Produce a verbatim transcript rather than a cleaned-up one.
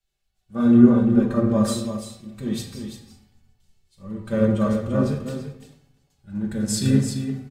value and do like canvas increase. So you can just press it and you can see